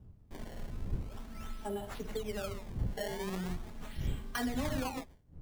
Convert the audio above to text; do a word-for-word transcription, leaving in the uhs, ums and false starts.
I left the freedom. Um, and then all the other